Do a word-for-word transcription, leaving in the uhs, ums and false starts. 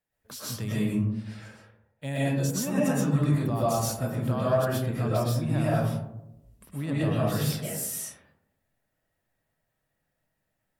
dating. And we had some really good thoughts, I think, for daughters, because obviously we have, we have daughters. Yes.